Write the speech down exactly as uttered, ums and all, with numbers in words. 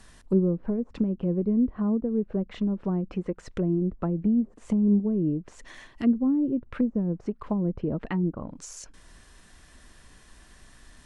We will first make evident how the reflection of light is explained by these same waves, and why it preserves equality of angles.